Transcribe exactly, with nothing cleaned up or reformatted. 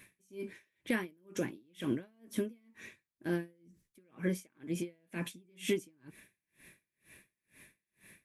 这样也能够转移，省着成天呃就老是想这些发脾气的事情啊。